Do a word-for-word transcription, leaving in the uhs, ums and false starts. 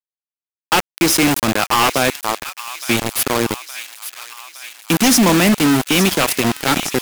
Abgesehen von der Arbeit habe ich wenig Freude. In diesem Moment, in dem ich auf dem Krankenbett